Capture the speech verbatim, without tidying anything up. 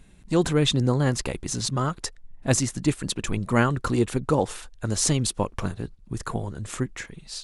The alteration in the landscape is as marked as is the difference between ground cleared for golf and the same spot planted with corn and fruit trees.